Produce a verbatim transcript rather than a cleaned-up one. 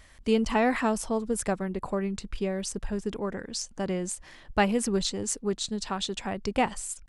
The entire household was governed according to Pierre's supposed orders, that is, by his wishes, which Natasha tried to guess.